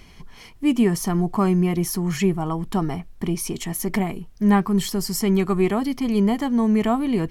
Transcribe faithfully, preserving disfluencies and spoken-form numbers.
Vidio sam u kojoj mjeri su uživala u tome, prisjeća se Gray. Nakon što su se njegovi roditelji nedavno umirovili od